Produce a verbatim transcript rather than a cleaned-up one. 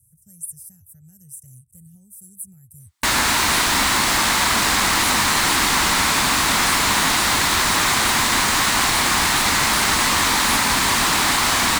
place to shop for Mother's Day than Whole Foods Market.